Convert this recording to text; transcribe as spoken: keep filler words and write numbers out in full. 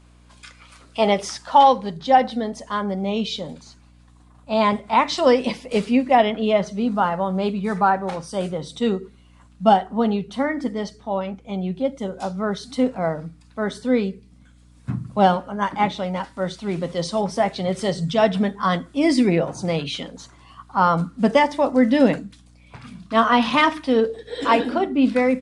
and it's called The Judgments on the Nations. And actually, if, if you've got an E S V Bible, and maybe your Bible will say this too, but when you turn to this point and you get to a verse two or verse three, well, not actually not verse three, but this whole section, it says judgment on Israel's nations. Um, but that's what we're doing. Now, I have to, I could be very